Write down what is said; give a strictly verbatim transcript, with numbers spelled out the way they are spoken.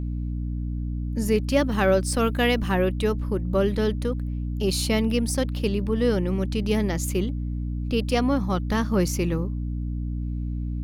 যেতিয়া ভাৰত চৰকাৰে ভাৰতীয় ফুটবল দলটোক এছিয়ান গে'মছত খেলিবলৈ অনুমতি দিয়া নাছিল তেতিয়া মই হতাশ হৈছিলোঁ।